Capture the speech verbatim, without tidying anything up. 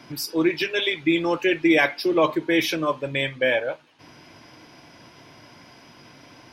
originally denoted the actual occupation of the name bearer.